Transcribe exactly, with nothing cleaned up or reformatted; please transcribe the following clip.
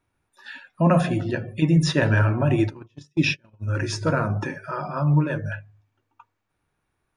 Ha una figlia ed insieme al marito gestisce un ristorante a Angoulême.